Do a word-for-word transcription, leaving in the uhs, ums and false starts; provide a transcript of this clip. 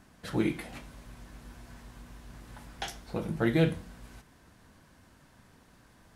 next week. It's looking pretty good.